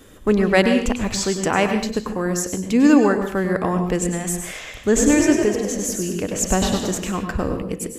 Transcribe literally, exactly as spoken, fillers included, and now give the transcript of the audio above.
When you're ready to actually dive into the course and do the work for your own business, listeners of Business This Week get a special discount code. It's